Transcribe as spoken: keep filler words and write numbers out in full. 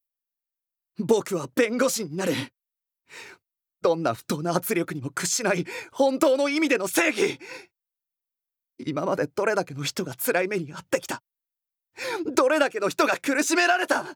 僕は弁護士になる。どんな不当な圧力にも屈しない本当の意味での正義。今までどれだけの人が辛い目に遭ってきた。どれだけの人が苦しめられた。